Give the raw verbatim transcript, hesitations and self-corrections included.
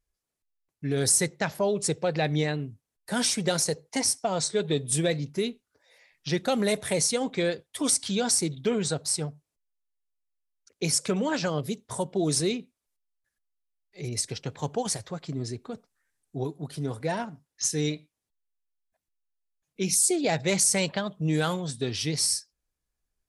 le « c'est de ta faute, c'est pas de la mienne ». Quand je suis dans cet espace-là de dualité, j'ai comme l'impression que tout ce qu'il y a, c'est deux options. Et ce que moi, j'ai envie de proposer, et ce que je te propose à toi qui nous écoutes ou, ou qui nous regarde, c'est et s'il y avait cinquante nuances de Gis